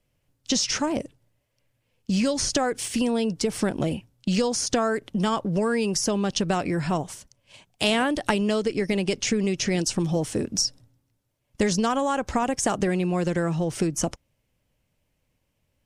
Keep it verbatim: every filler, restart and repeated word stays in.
Just try it. You'll start feeling differently. You'll start not worrying so much about your health. And I know that you're going to get true nutrients from whole foods. There's not a lot of products out there anymore that are a whole food supplement.